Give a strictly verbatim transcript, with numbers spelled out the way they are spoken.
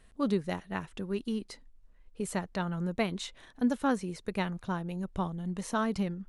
We'll do that after we eat." He sat down on the bench, and the Fuzzies began climbing upon and beside him.